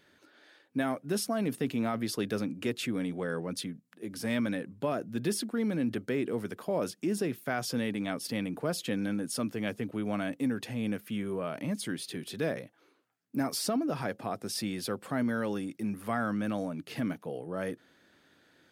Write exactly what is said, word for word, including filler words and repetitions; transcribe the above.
Now, this line of thinking obviously doesn't get you anywhere once you examine it, but the disagreement and debate over the cause is a fascinating, outstanding question, and it's something I think we want to entertain a few uh, answers to today. Now, some of the hypotheses are primarily environmental and chemical, right?